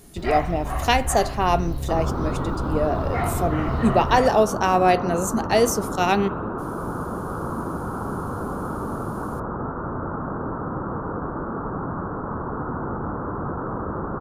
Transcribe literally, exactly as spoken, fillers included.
Möchtet ihr auch mehr Freizeit haben? Vielleicht möchtet ihr von überall aus arbeiten? Das sind alles so Fragen.